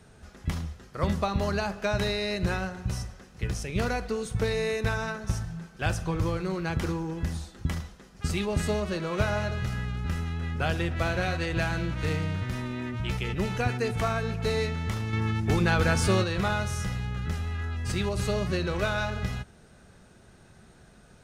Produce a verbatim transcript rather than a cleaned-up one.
Rompamos las cadenas, que el Señor a tus penas las colgó en una cruz. Si vos sos del hogar, dale para adelante y que nunca te falte un abrazo de más. Si vos sos del hogar,